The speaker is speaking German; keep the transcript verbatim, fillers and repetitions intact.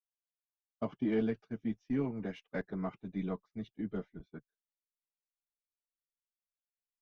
Auch die Elektrifizierung der Strecke machte die Loks nicht überflüssig.